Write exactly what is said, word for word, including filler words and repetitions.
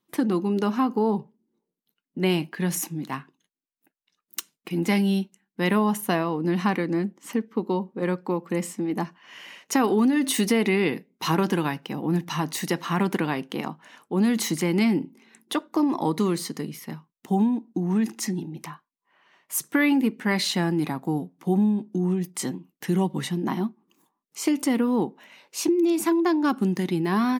녹음도 하고, 네, 그렇습니다. 굉장히 외로웠어요. 오늘 하루는 슬프고 외롭고 그랬습니다. 자, 오늘 주제를 바로 들어갈게요. 오늘 바, 주제 바로 들어갈게요. 오늘 주제는 조금 어두울 수도 있어요. 봄 우울증입니다. Spring Depression이라고 봄 우울증 들어보셨나요? 실제로 심리 상담가 분들이나